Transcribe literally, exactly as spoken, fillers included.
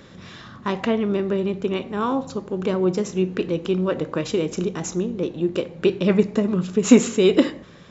I can't remember anything right now, so probably I will just repeat again what the question actually ask me that you get paid every time a phrase is said